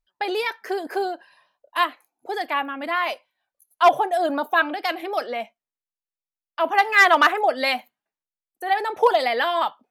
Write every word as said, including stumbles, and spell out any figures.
ไปเรียกคือคืออ่ะผู้จัดการมาไม่ได้เอาคนอื่นมาฟังด้วยกันให้หมดเลยเอาพนักงานออกมาให้หมดเลยจะได้ไม่ต้องพูดหลายๆรอบ